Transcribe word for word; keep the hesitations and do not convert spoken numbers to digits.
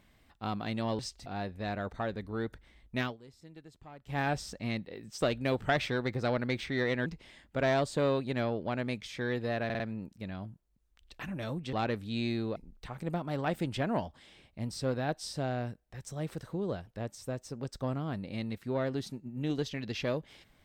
Um, I know a list uh, that are part of the group now listen to this podcast, and it's like no pressure because I want to make sure you're entered. But I also, you know, want to make sure that I'm, you know, I don't know, just a lot of you talking about my life in general. And so that's uh, that's Life with Hula. That's that's what's going on. And if you are a listen, new listener to the show,